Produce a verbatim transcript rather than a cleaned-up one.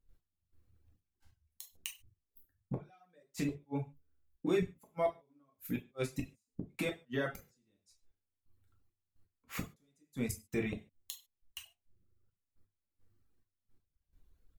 Bola Ahmed Tinubu, wey be former governor of Lagos State, became Nigeria president for twenty twenty-three.